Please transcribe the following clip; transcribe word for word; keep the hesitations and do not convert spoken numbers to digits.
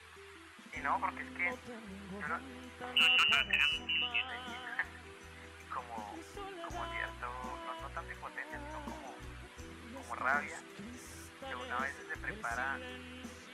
Y no, porque es que yo lo, yo, yo lo creo como, como cierto, no, no tanto impotencia, sino como, como rabia, que una vez se prepara